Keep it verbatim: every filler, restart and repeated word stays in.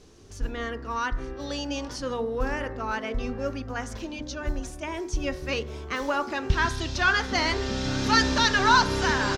To the man of God, lean into the word of God, and you will be blessed. Can you join me? Stand to your feet and welcome Pastor Jonathan Fontana Rosa.